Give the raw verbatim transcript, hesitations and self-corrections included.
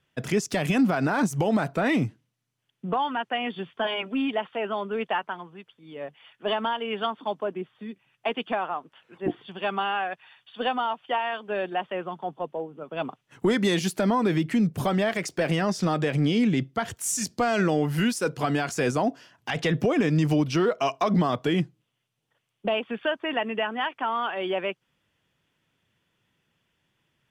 Karine Vanasse, bon matin. Bon matin, Justin. Oui, la saison deux est attendue, puis euh, vraiment, les gens ne seront pas déçus. Elle est écœurante. Je suis vraiment, euh, je suis vraiment fière de, de la saison qu'on propose, là, vraiment. Oui, bien justement, on a vécu une première expérience l'an dernier. Les participants l'ont vu, cette première saison. À quel point le niveau de jeu a augmenté? Bien, c'est ça, tu sais, l'année dernière, quand euh, il y avait